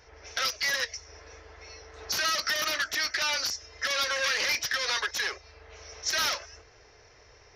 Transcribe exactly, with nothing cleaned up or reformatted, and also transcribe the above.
I don't get it. So girl number two comes, girl number one hates girl number two. So